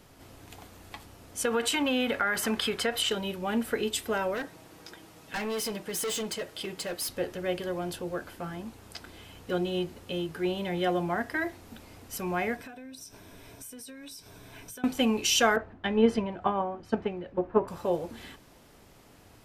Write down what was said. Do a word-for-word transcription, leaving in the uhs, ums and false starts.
So what you need are some Q-tips. You'll need one for each flower. I'm using the precision tip Q-tips, but the regular ones will work fine. You'll need a green or yellow marker, some wire cutters, scissors, something sharp. I'm using an awl, something that will poke a hole.